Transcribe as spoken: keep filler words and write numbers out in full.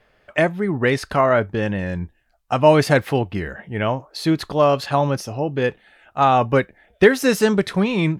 Every race car I've been in, I've always had full gear, you know, suits, gloves, helmets, the whole bit. Uh, but there's this in between